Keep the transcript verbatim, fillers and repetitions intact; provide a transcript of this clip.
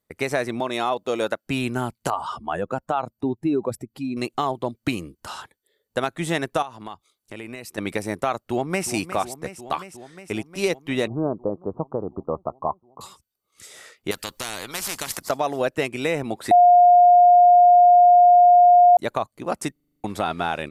Kesäisin monia autoilijoita piinaa tahma, joka tarttuu tiukasti kiinni auton pintaan. Tämä kyseinen tahma, eli neste, mikä siihen tarttuu, on mesikastetta, eli tiettyjen hyönteisten sokeripitoista kakkaa. Ja tota, mesikastetta valuu eteenkin lehmuksi ja kakkivat sitten runsain määrin